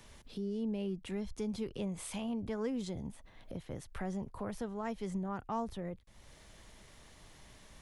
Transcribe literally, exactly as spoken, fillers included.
He may drift into insane delusions if his present course of life is not altered.